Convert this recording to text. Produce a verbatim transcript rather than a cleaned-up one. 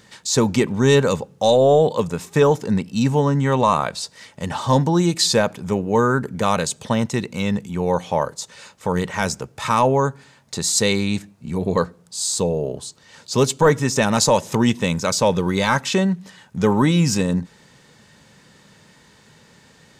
So get rid of all of the filth and the evil in your lives and humbly accept the word God has planted in your hearts, for it has the power to save your souls. So let's break this down. I saw three things. I saw the reaction, the reason,